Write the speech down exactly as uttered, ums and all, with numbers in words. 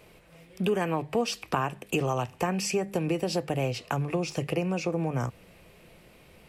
Durant el postpart i la lactància també desapareix amb l'ús de cremes hormonals.